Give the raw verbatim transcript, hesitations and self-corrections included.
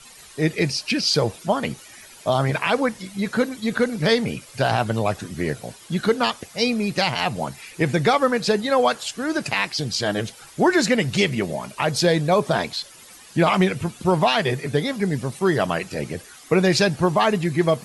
It, it's just so funny. I mean, I would, you couldn't, you couldn't pay me to have an electric vehicle. You could not pay me to have one. If the government said, you know what, screw the tax incentives, we're just going to give you one, I'd say, no, thanks. You know, I mean, pr- provided, if they give it to me for free, I might take it. But if they said, provided you give up